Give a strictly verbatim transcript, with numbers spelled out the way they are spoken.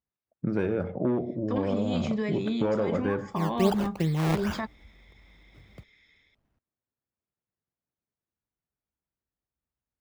زي حقوق و... روح يجي dois وتجارة litros, de uma وآداب. forma que a gente